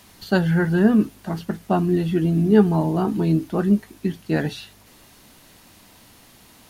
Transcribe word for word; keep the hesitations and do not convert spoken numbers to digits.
Пассажирсем транспортпа мӗнле ҫӳренине малалла мониторинг ирттерӗҫ.